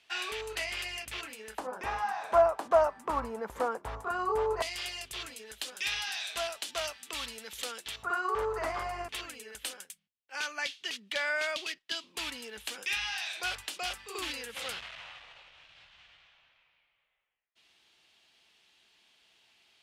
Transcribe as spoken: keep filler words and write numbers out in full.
Booty in the front. Butt, butt, booty in the front. Booty, booty in the front. Butt, butt, booty in the front. Booty, booty in the front. I like the girl with the booty in the front. Butt, butt, booty in the front.